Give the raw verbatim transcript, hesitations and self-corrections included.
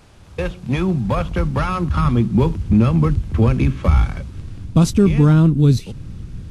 This new Buster Brown comic book, number twenty-five. Buster yeah. Brown was